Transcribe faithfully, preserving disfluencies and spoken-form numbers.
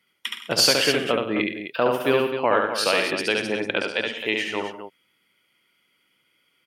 A section of the Elfield Park site is designated as educational